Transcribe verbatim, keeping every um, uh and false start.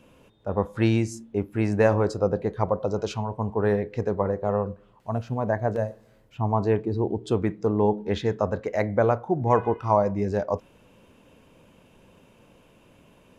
তারপর ফ্রিজ, এই ফ্রিজ দেওয়া হয়েছে তাদেরকে খাবারটা যাতে সংরক্ষণ করে খেতে পারে, কারণ অনেক সময় দেখা যায় সমাজের কিছু উচ্চবিত্ত লোক এসে তাদেরকে একবেলা খুব ভরপুর খাওয়ায় দিয়ে যায়।